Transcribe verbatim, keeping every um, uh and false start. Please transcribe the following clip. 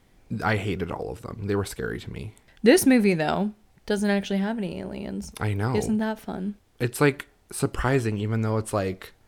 I hated all of them. They were scary to me. This movie, though, doesn't actually have any aliens. I know. Isn't that fun? It's, like, surprising, even though it's, like,